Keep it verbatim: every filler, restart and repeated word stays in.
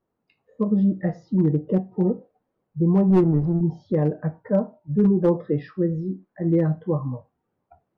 Forgy assigne les K-points des moyennes initiales à K données d'entrée choisies aléatoirement.